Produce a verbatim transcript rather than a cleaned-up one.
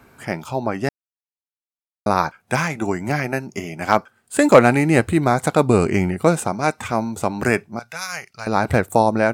แข่งเข้ามาแย่งตลาดได้โดยง่ายนั่นเองนะครับซึ่งก่อนหน้านี้เนี่ยพี่มาร์ค ซักเคอร์เบิร์กเองเนี่ยก็สามารถทำสำเร็จมาได้หลายๆแพลตฟอร์มแล้ว